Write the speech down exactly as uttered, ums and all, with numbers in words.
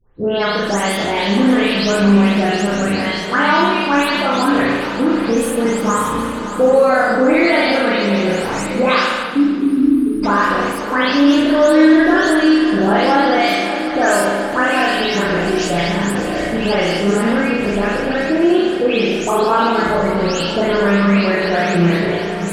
We emphasize that memory was more just appointments. I always find myself wondering, what this went wrong? Or where did I put my computer? Yeah. Classic. I need to go in the country. What was it? So, I gotta be sure that you get that because remembering the objective memory is a lot more important to me than remembering where to write the memory.